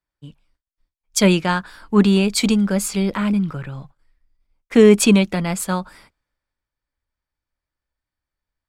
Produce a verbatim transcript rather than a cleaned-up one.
저희가 우리의 줄인 것을 아는 거로 그 진을 떠나서